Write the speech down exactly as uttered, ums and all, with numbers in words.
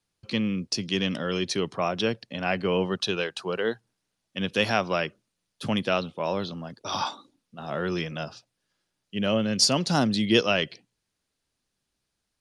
looking to get in early to a project and I go over to their Twitter, and if they have like twenty thousand followers, I'm like, oh, not early enough, you know? And then sometimes you get like